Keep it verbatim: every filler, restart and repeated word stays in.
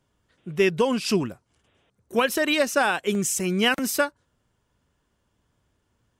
de Don Shula, ¿cuál sería esa enseñanza